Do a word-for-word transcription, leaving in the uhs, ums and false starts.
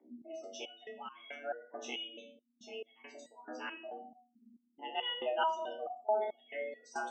This will change the line error, or change, change the access form as Apple. And then there's also the recording area for